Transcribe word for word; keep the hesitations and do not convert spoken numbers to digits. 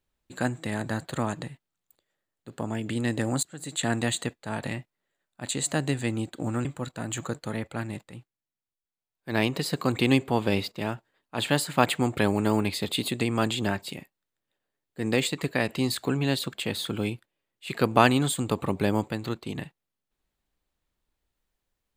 Cantea a dat roade. După mai bine de unsprezece ani de așteptare, acesta a devenit unul important jucător ai planetei. Înainte să continui povestea, aș vrea să facem împreună un exercițiu de imaginație. Gândește-te că ai atins culmile succesului și că banii nu sunt o problemă pentru tine.